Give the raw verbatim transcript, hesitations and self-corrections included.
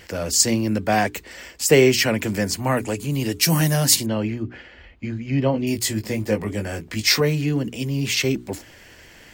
uh, sing in the back stage trying to convince Mark, like, you need to join us. You know, you you you don't need to think that we're going to betray you in any shape or